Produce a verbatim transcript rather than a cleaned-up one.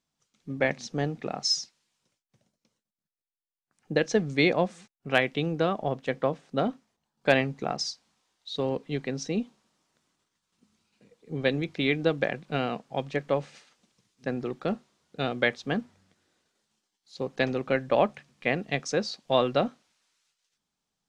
batsman class. That's a way of writing the object of the current class. So you can see when we create the bat, uh, object of Tendulkar uh, batsman, so Tendulkar dot can access all the